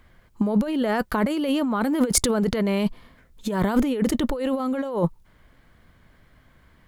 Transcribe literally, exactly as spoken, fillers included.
மொபைல கடையிலேயே மறந்து வச்சுட்டு வந்துட்டனே, யாராவது எடுத்துட்டு போயிருவாங்களோ?